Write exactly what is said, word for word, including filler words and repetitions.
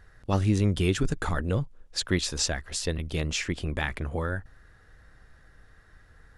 While he's engaged with a cardinal? Screeched the sacristan, again shrieking back in horror.